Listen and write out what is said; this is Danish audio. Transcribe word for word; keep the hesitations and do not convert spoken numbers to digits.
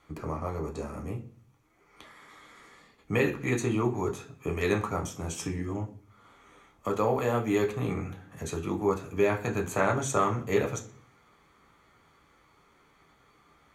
Kamaraga Vadami. Mælk bliver til yoghurt ved mellemkomsten af syre, og dog er virkningen, altså yoghurt, hverken den samme som, eller for